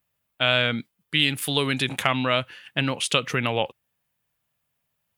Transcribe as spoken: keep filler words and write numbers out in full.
um, being fluent in camera and not stuttering a lot.